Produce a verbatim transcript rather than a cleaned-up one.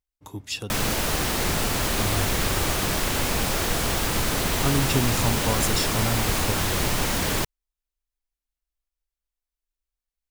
کوب شده. همین که میخوام بازش کنم به خودم.